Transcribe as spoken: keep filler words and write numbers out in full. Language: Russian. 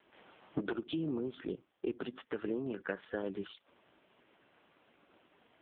Другие мысли и представления касались